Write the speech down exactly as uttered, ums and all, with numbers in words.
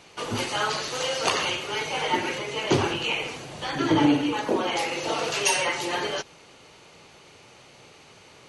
Estados estudios sobre la influencia de la presencia de familiares, tanto de la víctima como del agresor, en la veracidad de los